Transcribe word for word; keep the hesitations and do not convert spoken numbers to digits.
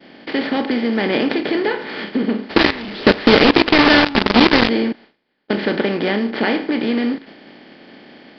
Das Hobby sind meine Enkelkinder. Ich habe vier Enkelkinder, liebe sie und verbringe gern Zeit mit ihnen.